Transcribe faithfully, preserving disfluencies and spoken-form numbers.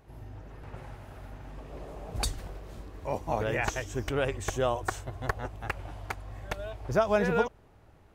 Oh, great, yeah. It's a great shot. Is that when it's a